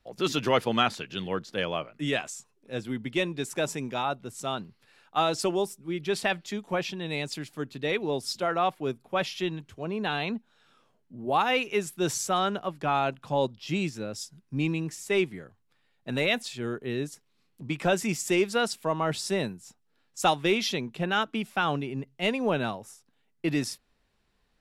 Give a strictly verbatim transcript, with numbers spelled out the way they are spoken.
Well, this is a joyful message in Lord's Day eleven. Yes, as we begin discussing God the Son. Uh, so we'll we just have two question and answers for today. We'll start off with question twenty-nine. Why is the Son of God called Jesus, meaning Savior? And the answer is because he saves us from our sins. Salvation cannot be found in anyone else. It is